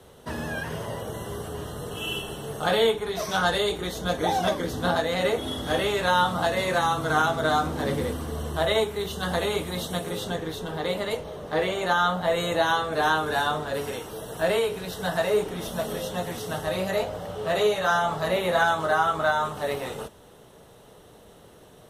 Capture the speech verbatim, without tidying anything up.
Hare Krishna Hare Krishna Krishna Krishna Hare Hare, Hare Ram Hare Ram Ram Ram Hare Hare. Hare Krishna Hare Krishna Krishna Krishna Hare Hare, Hare Ram Hare Ram Ram Ram Hare Hare. Hare Krishna Hare Krishna Krishna Krishna Hare Hare, Hare Ram Hare Ram Ram Ram Hare Hare.